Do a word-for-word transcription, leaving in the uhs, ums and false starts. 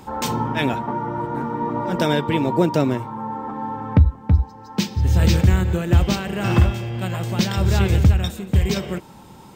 Venga. Cuéntame, primo, cuéntame. Desayunando en la barra, cada palabra sí. De estar a su interior.